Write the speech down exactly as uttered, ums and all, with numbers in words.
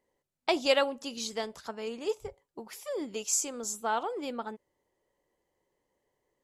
agraw n tigejda n teqbaylit, wten deg-s imeẓḍaren d imeɣnayen.